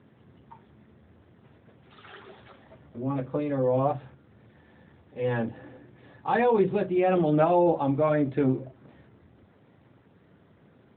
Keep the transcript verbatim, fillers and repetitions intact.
We want to clean her off. And I always let the animal know I'm going to